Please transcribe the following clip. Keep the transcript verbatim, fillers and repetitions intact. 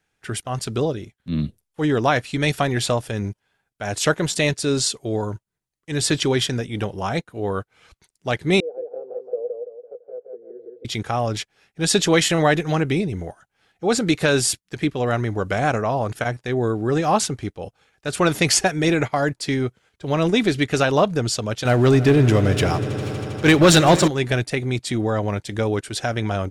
responsibility mm. for your life. You may find yourself in bad circumstances or in a situation that you don't like, or like me, teaching college in a situation where I didn't want to be anymore. It wasn't because the people around me were bad at all. In fact, they were really awesome people. That's one of the things that made it hard to, to want to leave, is because I loved them so much and I really did enjoy my job. But it wasn't ultimately going to take me to where I wanted to go, which was having my own